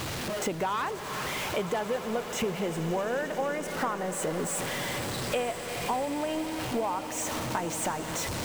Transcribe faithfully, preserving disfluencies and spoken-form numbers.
to God. It doesn't look to his word or his promises. It only walks by sight.